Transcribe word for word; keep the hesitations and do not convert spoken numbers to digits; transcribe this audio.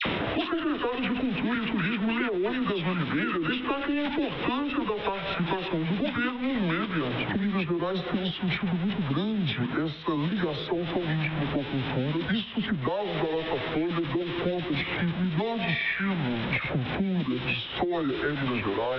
O secretário de Cultura e Turismo, Leônidas Oliveira, destaca a importância da participação do governo no evento. Em Minas Gerais tem um sentido muito grande essa ligação turística com a cultura. Isso que dá o Datafolha deu conta de que o melhor destino de cultura, de história é Minas Gerais.